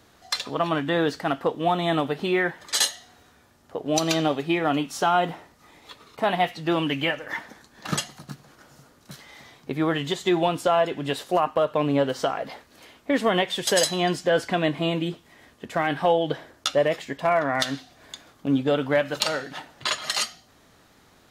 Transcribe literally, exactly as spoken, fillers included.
So what I'm going to do is kind of put one in over here, put one in over here on each side. Kind of have to do them together. If you were to just do one side, it would just flop up on the other side. Here's where an extra set of hands does come in handy to try and hold that extra tire iron when you go to grab the third.